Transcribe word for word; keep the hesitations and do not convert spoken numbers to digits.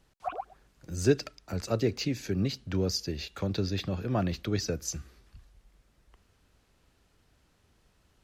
Sitt als Adjektiv für nicht durstig konnte sich noch immer nicht durchsetzen.